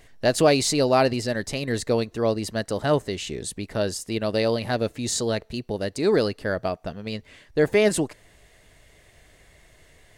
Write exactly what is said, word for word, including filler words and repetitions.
That's why you see a lot of these entertainers going through all these mental health issues, because, you know, they only have a few select people that do really care about them. I mean, their fans will